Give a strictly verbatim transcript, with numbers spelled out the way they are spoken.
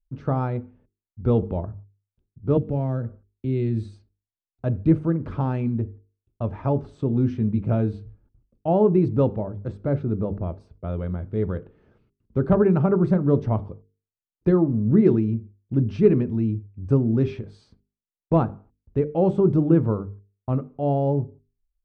try Built Bar. Built Bar is a different kind of health solution because all of these Built Bars, especially the Built Puffs, by the way, my favorite, they're covered in one hundred percent real chocolate. They're really, legitimately delicious. But they also deliver on all